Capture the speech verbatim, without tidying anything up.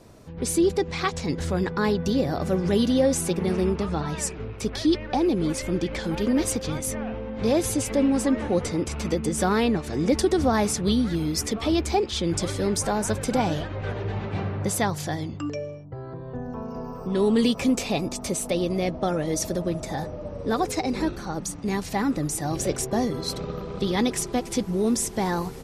received a patent for an idea of a radio signaling device to keep enemies from decoding messages. Their system was important to the design of a little device we use to pay attention to film stars of today, the cell phone. Normally content to stay in their burrows for the winter, Lata and her cubs now found themselves exposed. The unexpected warm spell